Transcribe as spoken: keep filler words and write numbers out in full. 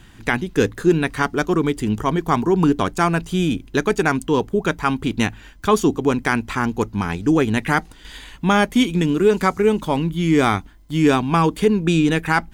การที่เกิดขึ้นนะครับแล้วก็รวมไปถึงพร้อมให้ความร่วมมือต่อเจ้าหน้าที่แล้วก็จะนำตัวผู้กระทำผิดเนี่ยเข้าสู่กระบวนการทางกฎหมายด้วยนะครับมาที่อีกหนึ่งเรื่องครับเรื่องของเหยื่อเหยื่อ Mountain Bee นะครับ